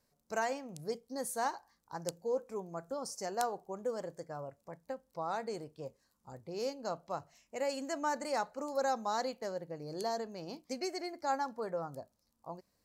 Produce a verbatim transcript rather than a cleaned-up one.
Prime விட்னஸாக அந்த court room மட்டும் ஸ்டெல்லாவை கொண்டு வர்றதுக்கு அவர் பட்ட பாடு இருக்கே, அடேங்கப்பா. ஏன்னா இந்த மாதிரி அப்ரூவராக மாறிட்டவர்கள் எல்லாருமே திடீர் திடீர்னு காணாமல் போயிடுவாங்க. அவங்க